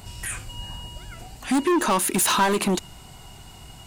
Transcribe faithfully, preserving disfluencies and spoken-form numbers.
Whooping cough is highly contagious.